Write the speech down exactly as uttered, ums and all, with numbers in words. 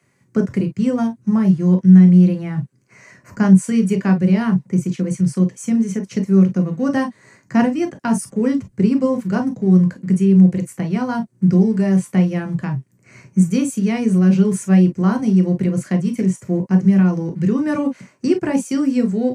подкрепило мое намерение. В конце декабря тысяча восемьсот семьдесят четвёртого года корвет «Аскольд» прибыл в Гонконг, где ему предстояла долгая стоянка. Здесь я изложил свои планы его превосходительству адмиралу Брюмеру и просил его